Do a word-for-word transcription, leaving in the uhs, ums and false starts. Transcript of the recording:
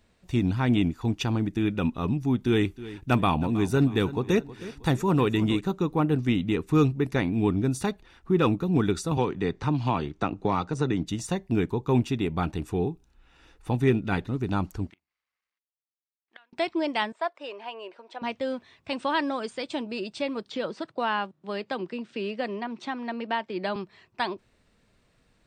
Thìn hai không hai tư đầm ấm vui tươi, đảm bảo mọi người dân đều có Tết, thành phố Hà Nội đề nghị các cơ quan đơn vị địa phương bên cạnh nguồn ngân sách huy động các nguồn lực xã hội để thăm hỏi, tặng quà các gia đình chính sách, người có công trên địa bàn thành phố. Phóng viên Đài Tiếng nói Việt Nam thông tin. Tết Nguyên đán Giáp Thìn hai không hai tư, thành phố Hà Nội sẽ chuẩn bị trên một triệu suất quà với tổng kinh phí gần năm trăm năm mươi ba tỷ đồng tặng